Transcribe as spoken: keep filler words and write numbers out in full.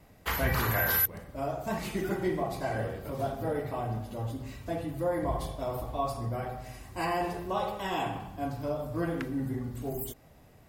Thank you, Harry. Uh, thank you very much, Harry, for that very kind introduction. Thank you very much uh, for asking me back. And like Anne and her brilliantly moving talk